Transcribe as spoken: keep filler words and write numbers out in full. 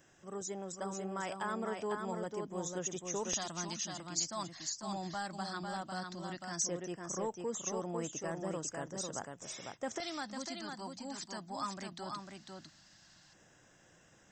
В روز نوزدهم مای امر داد مهلت بازداشت چهار شهروند تاجیکستان و منبر به حمله به تالار کنسرتی کروکوس چهار ماه دیگر دراز کرده شود. دفتر مطبوعات دادگاه گفت با امر داد